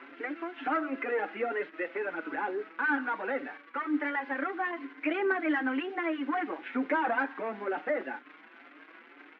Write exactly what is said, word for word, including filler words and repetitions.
Son creaciones de seda natural Ana Bolena. Contra las arrugas, crema de lanolina y huevo. Su cara como la seda.